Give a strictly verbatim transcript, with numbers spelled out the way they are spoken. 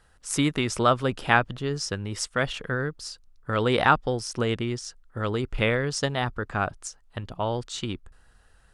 See these lovely cabbages and these fresh herbs? Early apples, ladies, early pears and apricots, and all cheap.